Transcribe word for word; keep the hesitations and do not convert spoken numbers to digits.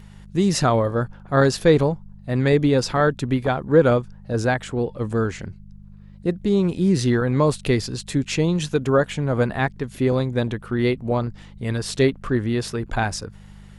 These, however, are as fatal and may be as hard to be got rid of as actual aversion. It being easier in most cases to change the direction of an active feeling than to create one in a state previously passive.